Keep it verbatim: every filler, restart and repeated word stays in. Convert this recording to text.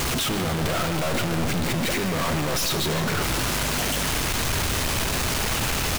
Zunahme der Einleitungen wie immer Anlass zur Sorge.